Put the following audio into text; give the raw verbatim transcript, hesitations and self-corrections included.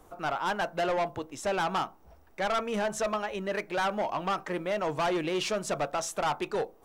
naraan at dalawampu't isa lamang. Karamihan sa mga inireklamo ang mga krimen o violation sa batas trapiko.